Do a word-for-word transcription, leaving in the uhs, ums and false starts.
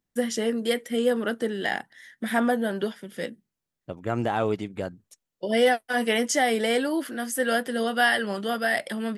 زهشان ديت هي مرات ال- محمد ممدوح في الفيلم. طب جامدة أوي دي بجد. وهي ما كانتش قايله له في نفس الوقت اللي هو بقى الموضوع بقى هما